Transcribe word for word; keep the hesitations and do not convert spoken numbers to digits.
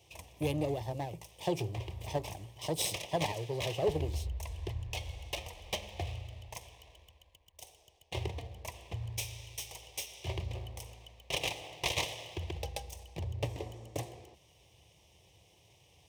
原料还好买，好做，好看，好吃，好卖，或者好销售的意思。